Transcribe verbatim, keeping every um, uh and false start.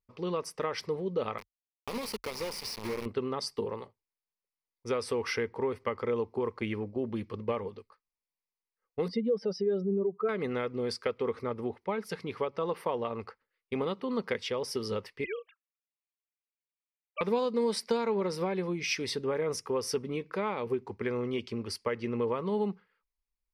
поплыл от страшного удара, а нос оказался свернутым на сторону. Засохшая кровь покрыла коркой его губы и подбородок. Он сидел со связанными руками, на одной из которых на двух пальцах не хватало фаланг, и монотонно качался взад-вперед. Подвал одного старого разваливающегося дворянского особняка, выкупленного неким господином Ивановым,